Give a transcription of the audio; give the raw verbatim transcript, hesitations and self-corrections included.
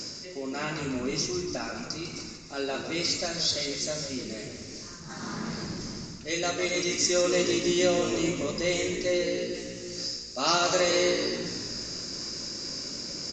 con animo esultanti alla festa senza fine. E la benedizione di Dio Onnipotente, Padre,